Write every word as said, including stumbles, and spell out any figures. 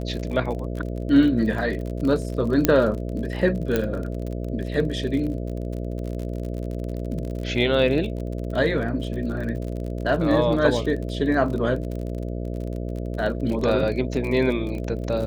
شتمها حبك. امم دي حقيقة. بس طب انت بتحب بتحب شيرين؟ شيرين ايريل؟ ايوه يا عم شيرين ايريل. عارف ان هي اه اسمها طبعا. شيرين شيرين عبد الوهاب؟ عارف الموضوع ده؟ انت جبت منين انت انت